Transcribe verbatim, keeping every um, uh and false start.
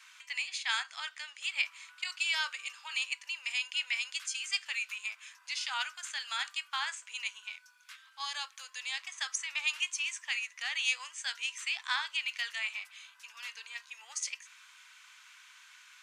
इतने शांत और गंभीर है क्योंकि अब इन्होंने इतनी महंगी महंगी चीजें खरीदी हैं जो शाहरुख और सलमान के पास भी नहीं है। और अब तो दुनिया के सबसे महंगी चीज खरीद कर ये उन सभी से आगे निकल गए हैं। इन्होंने दुनिया की मोस्ट